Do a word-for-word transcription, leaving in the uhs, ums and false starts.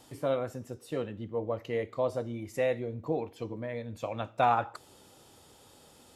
Questa è la sensazione, tipo qualche cosa di serio in corso, come, non so, un attacco.